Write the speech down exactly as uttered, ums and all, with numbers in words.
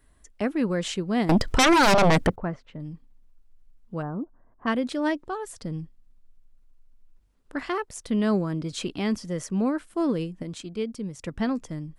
Everywhere she went, Pollyanna met the question, "Well, how did you like Boston?" Perhaps to no one did she answer this more fully than she did to Mister Pendleton.